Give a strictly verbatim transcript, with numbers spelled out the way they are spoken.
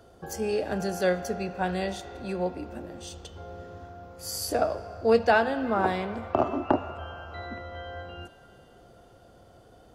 and deserve to be punished, you will be punished. So, with that in mind,